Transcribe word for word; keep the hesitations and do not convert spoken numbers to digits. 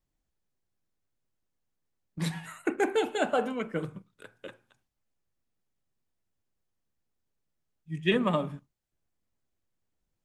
Hadi bakalım. Yüce mi abi?